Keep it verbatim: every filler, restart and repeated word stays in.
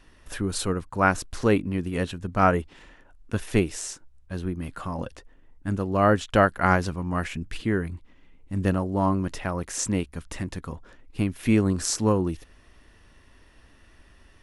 through a sort of glass plate near the edge of the body, the face, as we may call it, and the large dark eyes of a Martian peering, and then a long metallic snake of tentacle came feeling slowly.